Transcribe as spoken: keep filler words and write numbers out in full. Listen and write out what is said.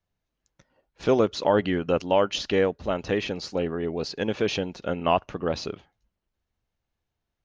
Phillips argued that large-scale plantation slavery was inefficient and not progressive.